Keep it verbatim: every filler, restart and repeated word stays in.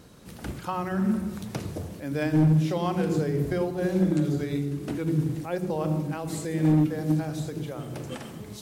Connor, and then Sean as a filled in and as a, did, I thought, an outstanding, fantastic job.